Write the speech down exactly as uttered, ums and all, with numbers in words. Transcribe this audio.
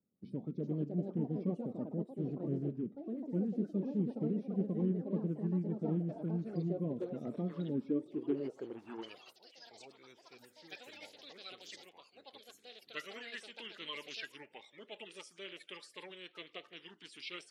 что хотя бы на одиннадцатых участках охота все же произойдет. Полиция сообщила, что речь идет о военных подразделениях в районе станицы Луганска, а также на участке в Донецком регионе. Договорились не только на рабочих группах. Мы потом заседали в трехсторонней контактной группе с участием